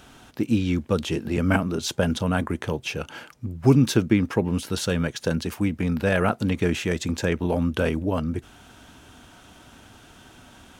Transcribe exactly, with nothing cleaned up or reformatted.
the E U budget, the amount that's spent on agriculture, wouldn't have been problems to the same extent if we'd been there at the negotiating table on day one.